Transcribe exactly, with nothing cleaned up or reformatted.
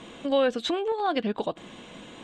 거에서 충분하게 될 것 같아.